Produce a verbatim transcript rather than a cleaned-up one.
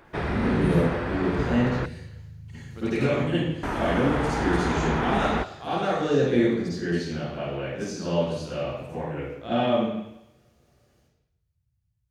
you know, we were planned for the government. All right, no conspiracy shit. I'm not, I'm not really that big of a conspiracy nut, by the way. This is all just uh, informative. Um,